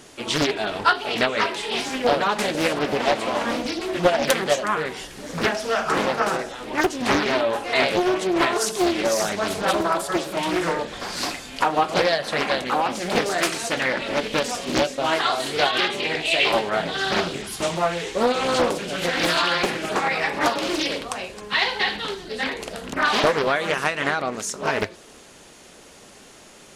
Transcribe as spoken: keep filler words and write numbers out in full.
G O. Okay. No H. I'm not going to be able to get it. But I'm going to try. That's what I thought. G O A S T O I D. I walked in yeah, right there. I walked into the student center with this with the iPhone. You got it here and say, all right. Somebody. Oh. Sorry, I probably did. I have headphones in there. Toby, why are you hiding out on the side?